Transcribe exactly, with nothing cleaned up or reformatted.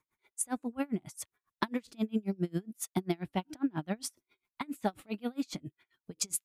self-awareness, understanding your moods and their effect on others, and self-regulation, which is